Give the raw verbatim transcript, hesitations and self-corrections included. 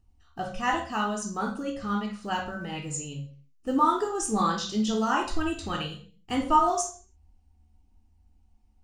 of Kadokawa's monthly comic Flapper magazine. The manga was launched in July twenty twenty and follows